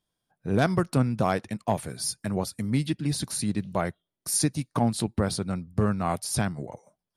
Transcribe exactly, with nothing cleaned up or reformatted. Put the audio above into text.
Lamberton died in office and was immediately succeeded by City Council President Bernard Samuel.